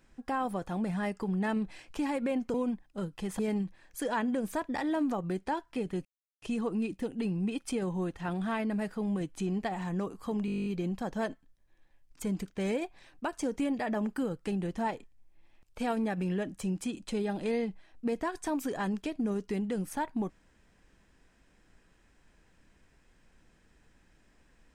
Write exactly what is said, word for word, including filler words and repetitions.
cao vào tháng mười hai cùng năm khi hai bên tôn ở Kherson. Dự án đường sắt đã lâm vào bế tắc kể từ khi hội nghị thượng đỉnh Mỹ-Triều hồi tháng hai năm hai không một chín tại Hà Nội không đi đến thỏa thuận. Trên thực tế, Bắc Triều Tiên đã đóng cửa kênh đối thoại. Theo nhà bình luận chính trị Choi Young-il, bế tắc trong dự án kết nối tuyến đường sắt một